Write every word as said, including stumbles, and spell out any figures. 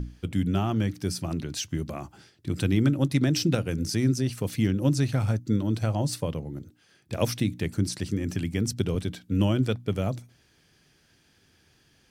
Dynamik des Wandels spürbar. Die Unternehmen und die Menschen darin sehen sich vor vielen Unsicherheiten und Herausforderungen. Der Aufstieg der künstlichen Intelligenz bedeutet neuen Wettbewerb,